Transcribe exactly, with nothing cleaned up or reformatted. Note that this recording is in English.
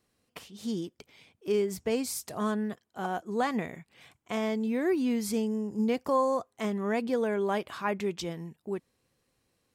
heat is based on uh, Lenner, and you're using nickel and regular light hydrogen, which